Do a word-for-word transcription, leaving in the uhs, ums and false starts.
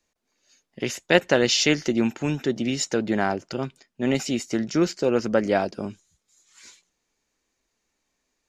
Rispetto alle scelte di un punto di vista o di un altro, non esiste il giusto o lo sbagliato.